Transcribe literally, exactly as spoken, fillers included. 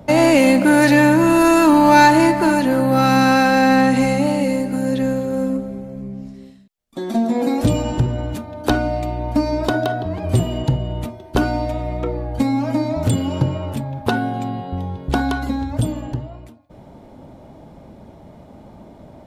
Guru, Waheguru, Waheguru.